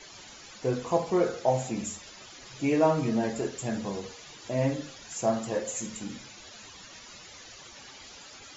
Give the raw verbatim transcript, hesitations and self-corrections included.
the Corporate Office, Geylang United Temple, and Suntec City.